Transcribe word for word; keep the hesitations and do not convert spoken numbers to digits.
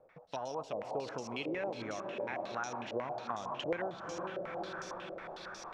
Follow us on social media. We are at Loud and Drunk on Twitter.